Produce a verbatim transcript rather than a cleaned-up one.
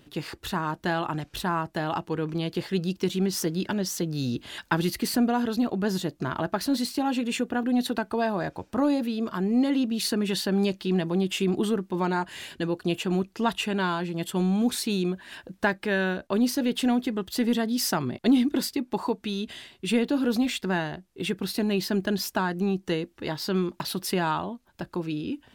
těch přátel a nepřátel a podobně, těch lidí, kteří mi sedí a nesedí. A vždycky jsem byla hrozně obezřetná, ale pak jsem zjistila, že když opravdu něco takového jako projevím a nelíbí se mi, že jsem někým nebo něčím uzurpovaná nebo k něčemu tlačená, že něco musím, tak uh, oni se většinou ti blbci vyřadí sami. Oni prostě pochopí, že je to hrozně štvé, že prostě nejsem ten stádní typ, já jsem asociál takový